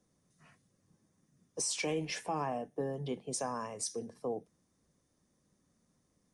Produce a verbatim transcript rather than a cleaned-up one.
A strange fire burned in his eyes when Thorpe